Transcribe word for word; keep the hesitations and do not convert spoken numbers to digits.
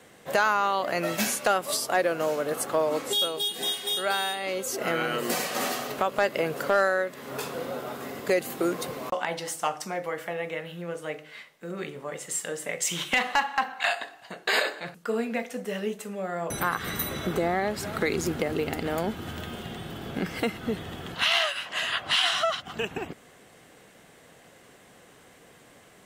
dal and stuffs. I don't know what it's called. So rice and papat and curd. Good food. I just talked to my boyfriend again. He was like, ooh, your voice is so sexy. Going back to Delhi tomorrow. Ah, there's crazy Delhi, I know.